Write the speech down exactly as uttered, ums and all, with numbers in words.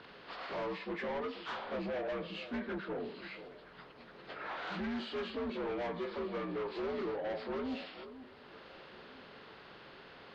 power switch on it, as well as the speed controllers. These systems are a lot different than their earlier offerings.